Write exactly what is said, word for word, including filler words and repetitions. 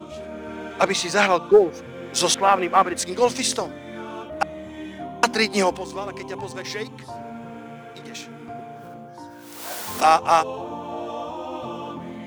aby si zahral golf so slávnym americkým golfistom. A tri dní ho pozval, a keď ťa pozve šejk, ideš. A, a